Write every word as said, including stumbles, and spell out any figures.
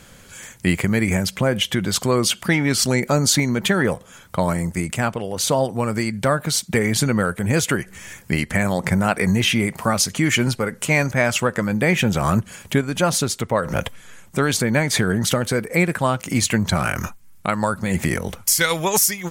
The committee has pledged to disclose previously unseen material, calling the Capitol assault one of the darkest days in American history. The panel cannot initiate prosecutions, but it can pass recommendations on to the Justice Department. Thursday night's hearing starts at eight o'clock Eastern Time. I'm Mark Mayfield. So we'll see